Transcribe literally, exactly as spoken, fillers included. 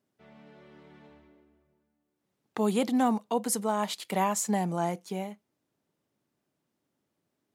Po jednom obzvlášť krásném létě